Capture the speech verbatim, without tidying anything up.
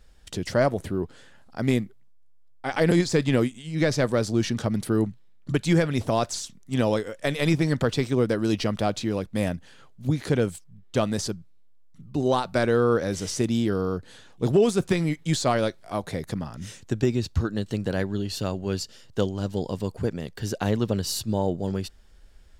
to travel through. I mean, I, I know you said, you know, you guys have Resolution coming through, but do you have any thoughts, you know, like, and anything in particular that really jumped out to you? Like, man, we could have done this a lot better as a city, or like, what was the thing you, you saw? You're like, okay, come on. The biggest pertinent thing that I really saw was the level of equipment, because I live on a small one-way